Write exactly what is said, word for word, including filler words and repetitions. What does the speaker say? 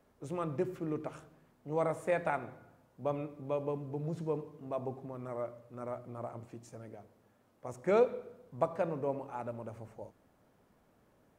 Ousmane def fi lu tax ñu war a seetaan ba ba ba ba musiba mbaa kuma nar a nar a nar a am fii ci Sénégal parce que bakkanu doomu aadama dafa foor